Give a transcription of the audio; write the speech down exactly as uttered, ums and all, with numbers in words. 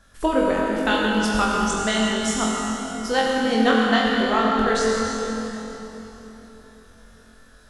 photograph he found in his pocket is the man himself, so that he had not met the wrong person.